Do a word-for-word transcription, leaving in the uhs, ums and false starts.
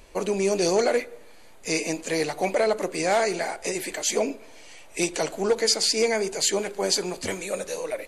de un millón de dólares eh, entre la compra de la propiedad y la edificación, y calculo que esas cien habitaciones pueden ser unos tres millones de dólares.